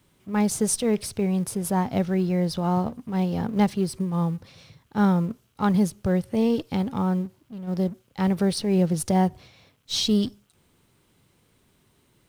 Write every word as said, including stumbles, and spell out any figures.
my sister experiences that every year as well. My um, nephew's mom, um, on his birthday and on, you know, the anniversary of his death, she